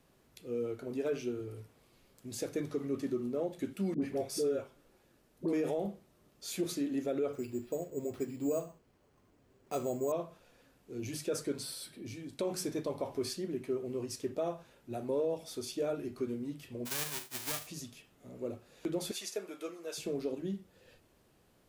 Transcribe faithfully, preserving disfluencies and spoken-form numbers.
euh, comment dirais-je, une certaine communauté dominante, que tous les penseurs cohérents sur ces, les valeurs que je défends ont montré du doigt avant moi, euh, jusqu'à ce que, tant que c'était encore possible et qu'on ne risquait pas la mort sociale, économique, mondiale, voire physique. Hein, voilà. Dans ce système de domination aujourd'hui,